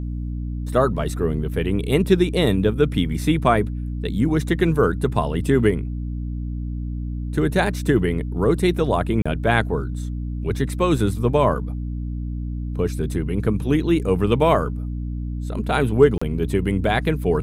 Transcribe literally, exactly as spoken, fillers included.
Start by screwing the fitting into the end of the P V C pipe that you wish to convert to poly tubing. To attach tubing, rotate the locking nut backwards, which exposes the barb. Push the tubing completely over the barb, sometimes wiggling the tubing back and forth